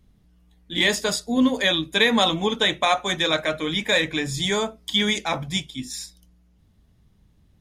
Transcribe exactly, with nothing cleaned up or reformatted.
Li estas unu el tre malmultaj papoj de la katolika eklezio, kiuj abdikis.